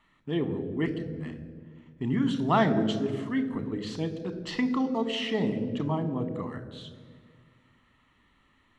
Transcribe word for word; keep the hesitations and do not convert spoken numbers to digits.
They were wicked men, and used language that frequently sent a tinkle of shame to my mudguards.